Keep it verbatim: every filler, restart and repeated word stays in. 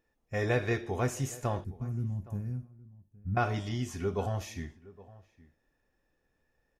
Elle avait pour assistante parlementaire Marie-Lise Lebranchu.